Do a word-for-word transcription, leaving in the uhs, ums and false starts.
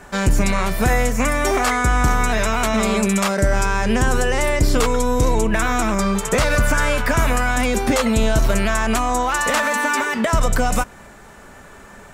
To my face, uh, yeah. And you know that I never let you down. Every time you come around, you pick me up, and I know why. Every time I double cup, I